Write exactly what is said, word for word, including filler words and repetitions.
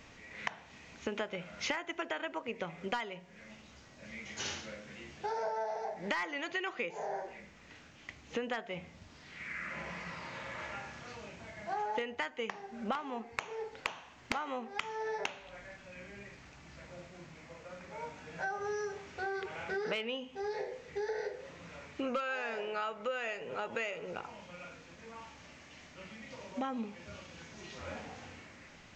Séntate. Ya te falta re poquito. Dale. Dale, no te enojes. Séntate. Séntate. Vamos. Vamos. Vení. Venga, venga, venga. Vamos.